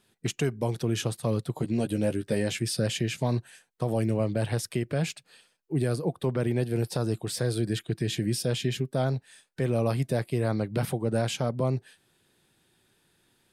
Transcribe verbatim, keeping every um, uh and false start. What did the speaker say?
és több banktól is azt hallottuk, hogy nagyon erőteljes visszaesés van tavaly novemberhez képest. Ugye az októberi negyvenöt százalékos szerződéskötési visszaesés után például a hitelkérelmek befogadásában